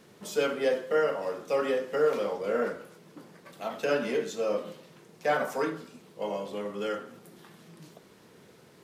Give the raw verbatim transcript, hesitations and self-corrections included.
seventy-eighth parallel or the thirty-eighth parallel there, and I'm telling you, it was uh, kind of freaky while I was over there.